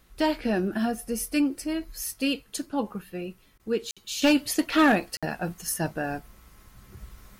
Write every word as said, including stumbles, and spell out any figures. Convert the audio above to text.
Deckham has distinctive, steep topography which shapes the character of the suburb.